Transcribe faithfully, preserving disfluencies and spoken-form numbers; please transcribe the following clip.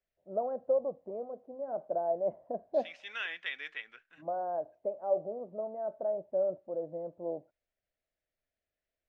Não é todo tema que me atrai, né? Sim, sim, não, entendo, entendo. Mas tem alguns não me atraem tanto, por exemplo,